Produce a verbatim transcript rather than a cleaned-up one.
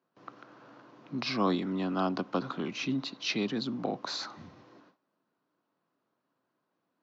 джой мне надо подключить через бокс